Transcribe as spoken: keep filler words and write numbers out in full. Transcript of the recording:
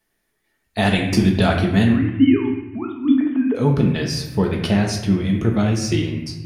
Adding to the documentary feel was Lucas's openness for the cast to improvise scenes.